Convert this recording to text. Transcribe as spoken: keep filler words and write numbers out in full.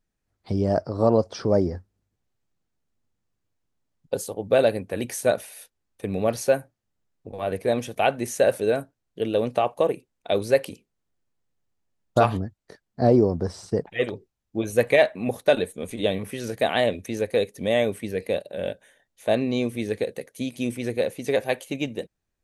هي غلط شوية. بس خد بالك انت ليك سقف في الممارسة، وبعد كده مش هتعدي السقف ده غير لو انت عبقري او ذكي. صح. فاهمك. ايوه بس. حلو. والذكاء مختلف، ما في يعني مفيش ذكاء عام، في ذكاء اجتماعي وفي ذكاء آه، فني وفي ذكاء تكتيكي وفي ذكاء في ذكاء في حاجات كتير جدا.